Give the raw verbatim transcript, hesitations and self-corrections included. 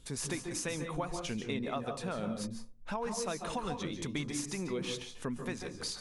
To state the same question in other terms, how is psychology to be distinguished from physics?